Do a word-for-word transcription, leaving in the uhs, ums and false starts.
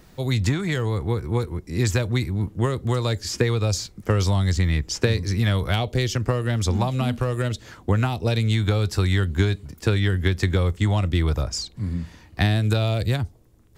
What we do here, what, what, what is that we we're we're like stay with us for as long as you need. Stay, you know, outpatient programs, alumni mm-hmm. programs. We're not letting you go till you're good till you're good to go if you want to be with us. Mm-hmm. And uh, yeah.